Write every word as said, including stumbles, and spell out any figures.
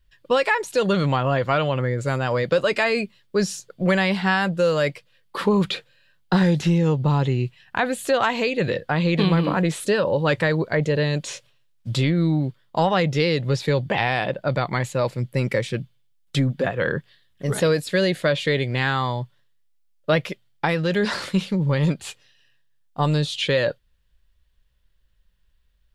like, I'm still living my life. I don't want to make it sound that way. But like I was, when I had the like, quote, ideal body, I was still, I hated it. I hated mm-hmm. my body still. Like I, I didn't do, all I did was feel bad about myself and think I should do better. And right. so it's really frustrating now. Like I literally went on this trip